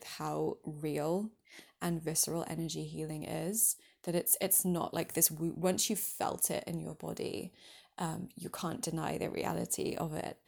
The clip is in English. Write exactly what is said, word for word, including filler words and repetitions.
how real and visceral energy healing is, that it's it's not like this, once you've felt it in your body, um, you can't deny the reality of it.